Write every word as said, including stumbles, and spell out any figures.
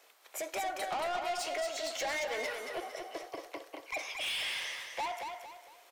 Sit down. Oh, there she goes. She's driving. That's